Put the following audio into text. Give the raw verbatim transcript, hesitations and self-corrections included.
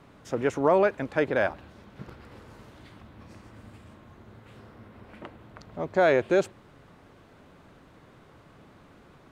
So just roll it and take it out. Okay, at this